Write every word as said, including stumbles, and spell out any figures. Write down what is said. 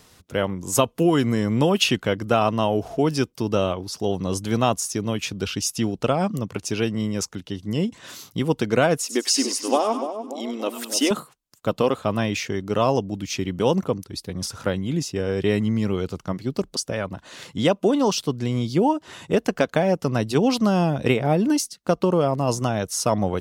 прям запойные ночи, когда она уходит туда, условно, с двенадцати ночи до шести утра на протяжении нескольких дней, и вот играет себе в Sims два именно в тех, в которых она еще играла, будучи ребенком, то есть они сохранились, я реанимирую этот компьютер постоянно. И я понял, что для нее это какая-то надежная реальность, которую она знает с самого